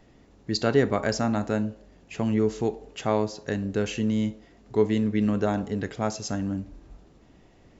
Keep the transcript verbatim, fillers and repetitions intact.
We studied about S R Nathan, Chong YOU Fook Charles and Dhershini Govin Winodan in The class assignment